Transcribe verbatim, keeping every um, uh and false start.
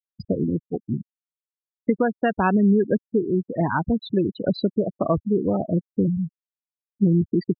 træningsgruppen. Det kunne også være bare med midlertidigt er arbejdsløs, og så derfor oplever, at øh, man måske skal